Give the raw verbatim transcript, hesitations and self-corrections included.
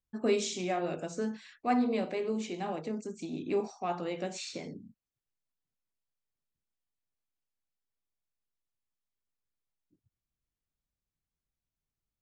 会需要的。可是万一没有被录取，那我就自己又花多一个钱。